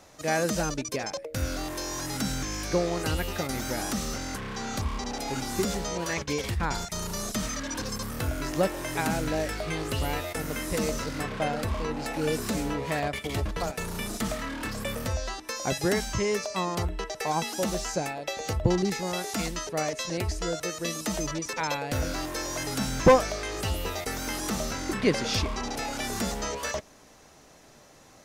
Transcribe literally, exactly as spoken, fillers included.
Got a zombie guy going on a coney ride, but he fishes when I get high. He's lucky I let him ride on the pegs of my bike, but he's good to have for a fight. I ripped his arm off of his side, the bullies run in fright, snakes slithering through his eyes, but who gives a shit?